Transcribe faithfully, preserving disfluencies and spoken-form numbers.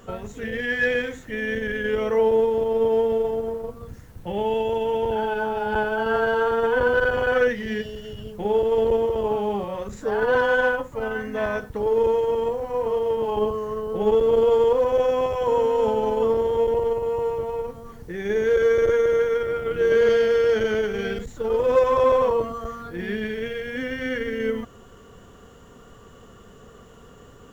Російський род, ой, ософна то,